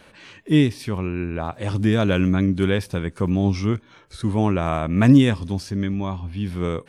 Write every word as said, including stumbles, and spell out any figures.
Et sur la R D A, l'Allemagne de l'Est, avec comme enjeu souvent la manière dont ces mémoires vivent